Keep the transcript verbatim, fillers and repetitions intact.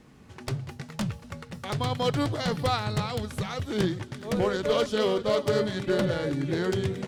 àmọ́ mo dúpẹ́ fún aláwùsáàtì orin tó ṣe òótọ́ gbé mi délẹ̀ ìlérí.